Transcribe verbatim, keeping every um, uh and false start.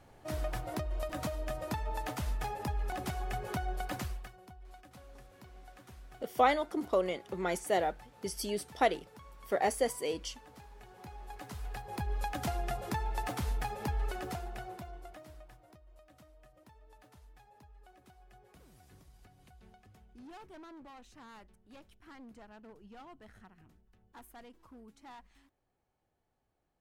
The final component of my setup is to use PuTTY for S S H. یاد من باشد یک پنجره رو یا بخرم اثر کوچه